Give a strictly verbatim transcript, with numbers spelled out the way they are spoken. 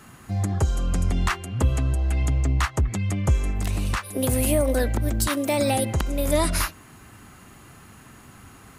இந்த வீடியோ உங்களுக்கு பிடிச்சிருந்தா லைக் பண்ணுங்க.